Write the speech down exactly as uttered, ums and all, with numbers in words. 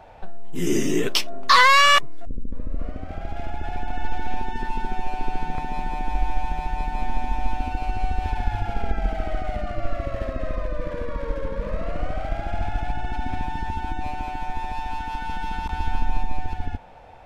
Yuck. Ah!